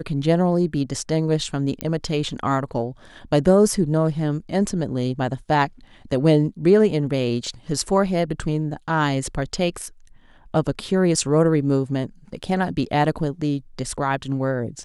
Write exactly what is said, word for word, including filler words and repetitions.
can generally be distinguished from the imitation article by those who know him intimately by the fact that when really enraged, his forehead between the eyes partakes of a curious rotary movement that cannot be adequately described in words.